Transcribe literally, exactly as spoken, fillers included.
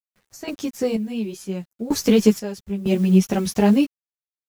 в Сент-Китсе и Невисе встретиться с премьер-министром страны